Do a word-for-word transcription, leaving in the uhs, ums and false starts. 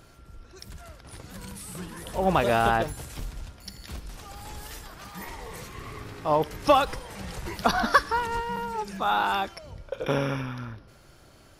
Oh my god. Oh fuck. Fuck.